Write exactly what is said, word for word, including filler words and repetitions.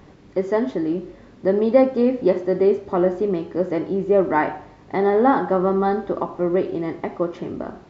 essentially the media gave yesterday's policymakers an easier ride and allowed government to operate in an echo chamber